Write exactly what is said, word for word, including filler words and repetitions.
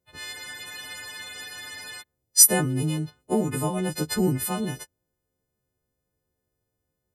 Stämningen, ordvalet och tonfallet